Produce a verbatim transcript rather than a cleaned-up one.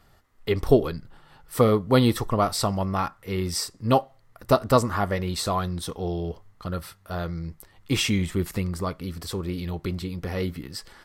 important for when you're talking about someone that is not that doesn't have any signs or kind of um, issues with things like either disordered eating or binge eating behaviours.